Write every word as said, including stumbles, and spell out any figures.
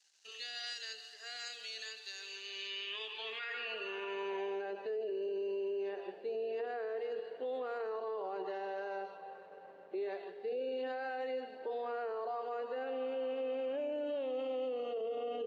كانت آمنة مطمئنة يأتيها رزقها رغدا يأتيها رزقها رغدا